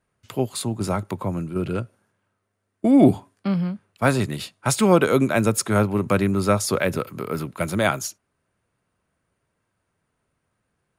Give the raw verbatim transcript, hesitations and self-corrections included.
Spruch so gesagt bekommen würde. Uh, mhm. weiß ich nicht. Hast du heute irgendeinen Satz gehört, wo, bei dem du sagst, so, also, also ganz im Ernst?